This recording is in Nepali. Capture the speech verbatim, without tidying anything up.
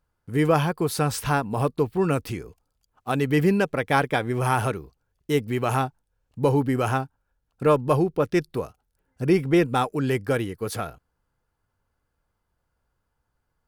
विवाहको संस्था महत्त्वपूर्ण थियो अनि विभिन्न प्रकारका विवाहहरू, एकविवाह, बहुविवाह र बहुपतित्व ऋग्वेदमा उल्लेख गरिएको छ।